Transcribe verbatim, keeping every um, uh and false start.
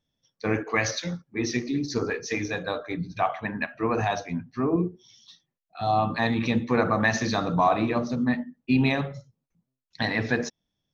the requester, basically. So that says that, okay, the document approval has been approved. Um, and you can put up a message on the body of the email. And if it's